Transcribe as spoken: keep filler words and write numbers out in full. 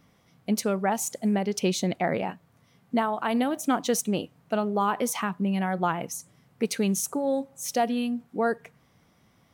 into a rest and meditation area. Now, I know it's not just me, but a lot is happening in our lives between school, studying, work.